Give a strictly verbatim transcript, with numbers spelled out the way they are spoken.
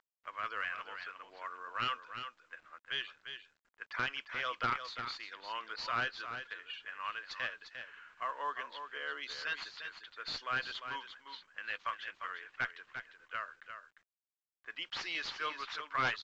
of other animals in the water around around them and on vision. The tiny pale dots you see along the sides of the fish and on its head are organs very sensitive to the slightest movement, and they function very effectively in the dark. The deep sea is filled with surprises